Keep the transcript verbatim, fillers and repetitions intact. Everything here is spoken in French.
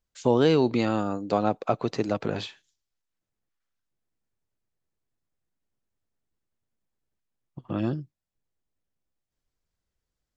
Forêt ou bien dans la, à côté de la plage? Ouais.